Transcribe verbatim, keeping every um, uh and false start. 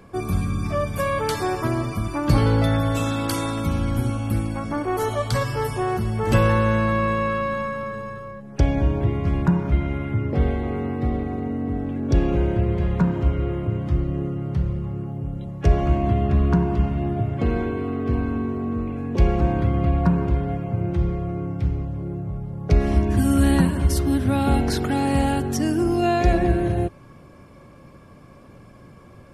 Rocks cry out to